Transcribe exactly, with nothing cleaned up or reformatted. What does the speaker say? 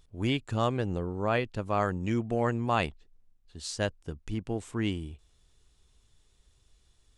We come in the right of our newborn might to set the people free.